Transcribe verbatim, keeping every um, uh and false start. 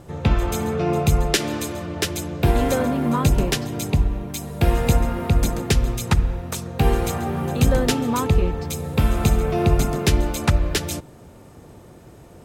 E-learning market. E-learning market.